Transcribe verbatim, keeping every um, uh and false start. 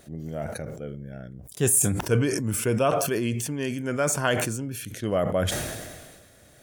mülakatların yani. Kesin. Tabii müfredat ve eğitimle ilgili nedense herkesin bir fikri var başta.